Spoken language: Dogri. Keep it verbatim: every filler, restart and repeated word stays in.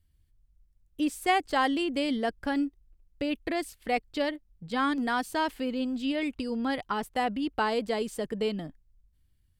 इस्सै चाल्ली दे लक्खन पेट्रस फ्रैक्चर जां नासाफिरिन्जियल ट्यूमर आस्तै बी पाए जाई सकदे न।